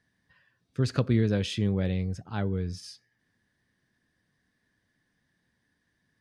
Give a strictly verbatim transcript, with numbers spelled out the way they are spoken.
First couple of years I was shooting weddings, I was